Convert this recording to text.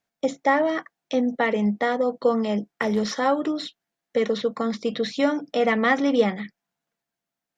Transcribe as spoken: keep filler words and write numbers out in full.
Estaba emparentado con el "Allosaurus", pero su constitución era más liviana.